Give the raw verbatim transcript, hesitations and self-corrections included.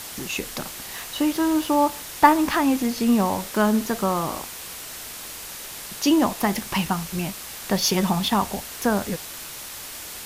止血的。所以就是说，单看一支精油跟这个精油在这个配方里面的协同效果，这有